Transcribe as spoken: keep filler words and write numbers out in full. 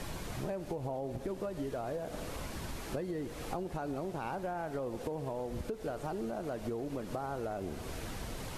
Mấy ông cô hồn chứ có gì đợi á. Bởi vì ông thần ông thả ra rồi cô hồn, tức là thánh đó, là dụ mình ba lần.